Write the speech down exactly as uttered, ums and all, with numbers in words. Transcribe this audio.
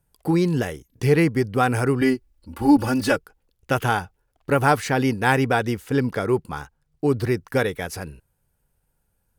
क्विइनलाई धेरै विद्वानहरूले भूभञ्जक तथा प्रभावशाली नारीवादी फिल्मका रूपमा उद्धृत गरेका छन्।